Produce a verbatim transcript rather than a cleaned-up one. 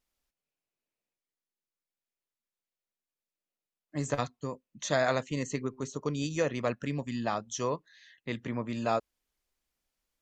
Esatto, cioè alla fine segue questo coniglio, arriva al primo villaggio, nel primo villaggio